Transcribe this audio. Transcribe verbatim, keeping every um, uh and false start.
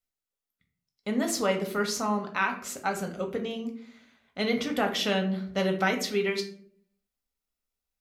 In this way, the first psalm acts as an opening, an introduction that invites readers